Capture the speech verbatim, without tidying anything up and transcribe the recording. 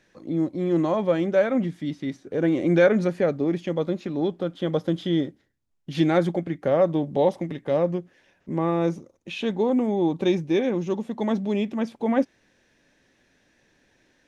em, em Unova ainda eram difíceis, eram, ainda eram desafiadores, tinha bastante luta, tinha bastante ginásio complicado, boss complicado, mas chegou no três D, o jogo ficou mais bonito, mas ficou mais